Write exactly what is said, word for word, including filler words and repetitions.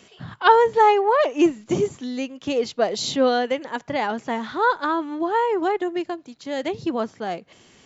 I was like, what is this linkage? But sure. Then after that I was like, huh, um, why, why don't become teacher? Then he was like,